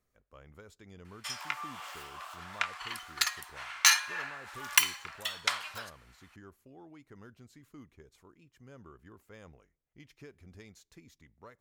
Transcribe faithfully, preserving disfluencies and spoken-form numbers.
by investing in emergency food storage from My Patriot Supply. Go to my patriot supply dot com and secure four-week emergency food kits for each member of your family. Each kit contains tasty breakfast